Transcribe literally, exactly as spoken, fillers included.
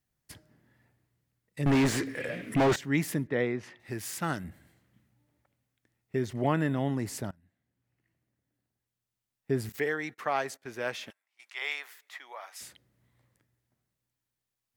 in these most recent days, his son, his one and only son, his very prized possession, he gave to us